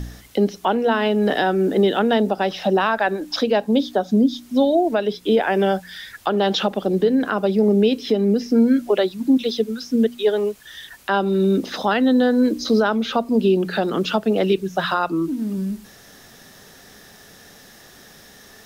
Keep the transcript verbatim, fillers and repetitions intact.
ins Online, ähm, in den Online-Bereich verlagern, triggert mich das nicht so, weil ich eh eine Online-Shopperin bin. Aber junge Mädchen müssen oder Jugendliche müssen mit ihren ähm, Freundinnen zusammen shoppen gehen können und Shopping-Erlebnisse haben. Mhm.